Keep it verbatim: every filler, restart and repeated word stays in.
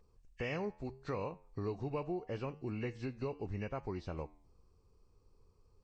তেওঁৰ পুত্ৰ ৰঘু বাবু এজন উল্লেখযোগ্য অভিনেতা পৰিচালক।